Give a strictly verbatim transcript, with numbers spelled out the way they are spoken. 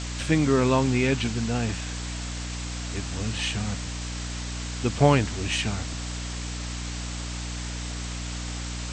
finger along the edge of the knife. It was sharp. The point was sharp.